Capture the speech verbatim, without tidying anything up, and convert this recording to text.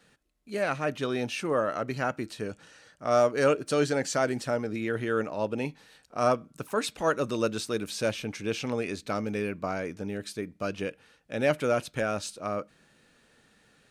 Yeah, hi, Jillian. Sure, I'd be happy to. Uh, it- it's always an exciting time of the year here in Albany. Uh, the first part of the legislative session traditionally is dominated by the New York State budget, and after that's passed, uh,